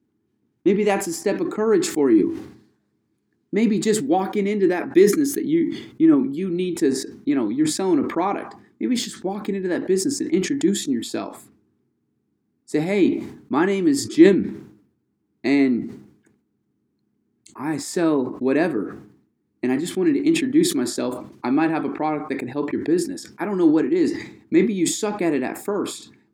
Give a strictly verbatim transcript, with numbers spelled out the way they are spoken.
Maybe that's a step of courage for you. Maybe just walking into that business that you, you know, you need to, you know, you're selling a product. Maybe it's just walking into that business and introducing yourself. Say, hey, my name is Jim, and I sell whatever, and I just wanted to introduce myself. I might have a product that can help your business. I don't know what it is. Maybe you suck at it at first,